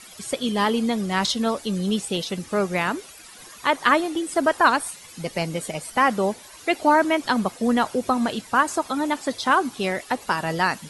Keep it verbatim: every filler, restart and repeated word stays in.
sa ilalim ng National Immunization Program at ayon din sa batas, depende sa estado, requirement ang bakuna upang maipasok ang anak sa childcare at paaralan.